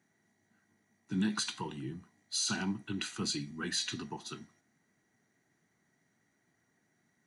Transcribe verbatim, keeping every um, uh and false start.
The next volume, Sam and Fuzzy Race to the Bottom.